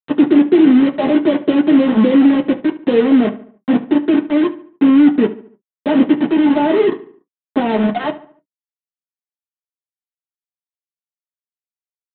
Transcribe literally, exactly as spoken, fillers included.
porque se ele queria, era importante mesmo dele nessa sistema, mas super simples, sabe, que tem vários formas.